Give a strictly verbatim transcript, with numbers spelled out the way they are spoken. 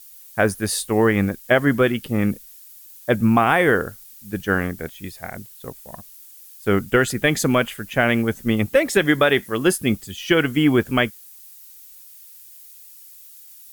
has this story and that everybody can admire the journey that she's had so far. So, Darcy, thanks so much for chatting with me. And thanks, everybody, for listening to Show to V with Mike